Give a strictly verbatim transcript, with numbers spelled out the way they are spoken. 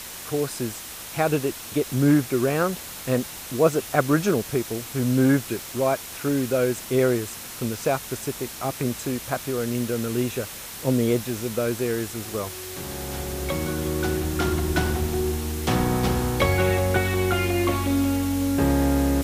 course, is how did it get moved around, and was it Aboriginal people who moved it right through those areas from the South Pacific up into Papua and Indo-Malaysia on the edges of those areas as well.